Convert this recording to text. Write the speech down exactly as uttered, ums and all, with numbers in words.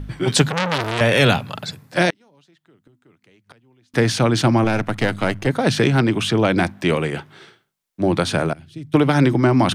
Mutta se jäi elämään sitten. Äh, joo, siis kyllä, kyllä, kyllä. Keikkajulisteissa oli sama lärpäke ja kaikkea. Kai se ihan niin kuin sillain nätti oli ja muuta sälää. Siitä tuli vähän niin kuin meidän